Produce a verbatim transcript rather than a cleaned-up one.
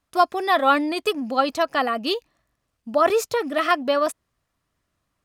महत्त्वपूर्ण रणनीतिक बैठकका लागि वरिष्ठ ग्राहक व्यवस्थापकसँग